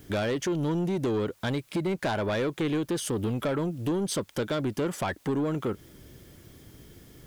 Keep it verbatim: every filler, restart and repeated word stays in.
गाळेच्यो नोंदी दवर आनी कितें कारवायो केल्यो तें सोदून काडूंक दोन सप्तकां भितर फाटपुरवण कर.